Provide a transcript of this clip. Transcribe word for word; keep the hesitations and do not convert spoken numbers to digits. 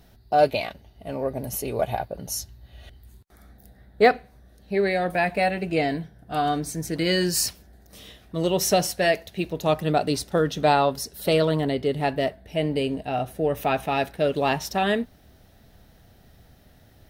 again, and we're going to see what happens. Yep, here we are back at it again. Um, since it is I'm a little suspect, people talking about these purge valves failing, and I did have that pending uh, four five five code last time.